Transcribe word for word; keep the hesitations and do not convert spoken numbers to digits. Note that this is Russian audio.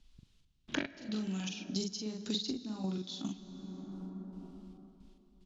Как ты думаешь, детей отпустить на улицу?